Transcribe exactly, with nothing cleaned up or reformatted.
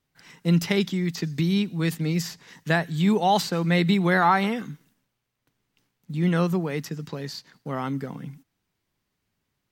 and take you to be with me, that you also may be where I am. You know the way to the place where I'm going.